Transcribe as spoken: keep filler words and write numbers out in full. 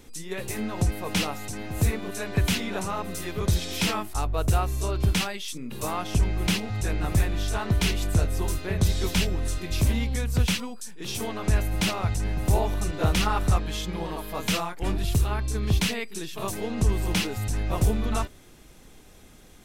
Die Erinnerung verblasst. zehn Prozent der Ziele haben wir wirklich geschafft, aber das sollte reichen, war schon genug, denn am Ende stand nichts als unbändige Wut. Den Spiegel zerschlug ich schon am ersten Tag, Wochen danach hab ich nur noch versagt. Und ich fragte mich täglich, warum du so bist, warum du nach